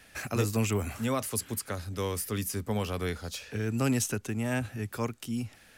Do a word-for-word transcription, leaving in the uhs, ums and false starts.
Ale zdążyłem. Niełatwo z Pucka do stolicy Pomorza dojechać. No niestety nie. Korki,